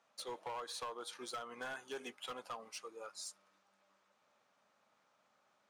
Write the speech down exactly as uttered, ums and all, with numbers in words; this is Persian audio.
و پاهاش ثابت رو زمینه، یه لیپتون تموم شده است.